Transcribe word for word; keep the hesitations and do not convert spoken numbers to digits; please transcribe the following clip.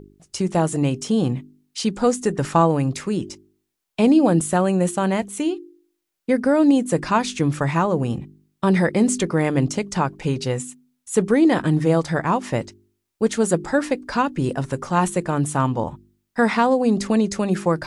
two thousand eighteen, she posted the following tweet. "Anyone selling this on Etsy? Your girl needs a costume for Halloween." On her Instagram and TikTok pages, Sabrina unveiled her outfit, which was a perfect copy of the classic ensemble. Her Halloween twenty twenty-four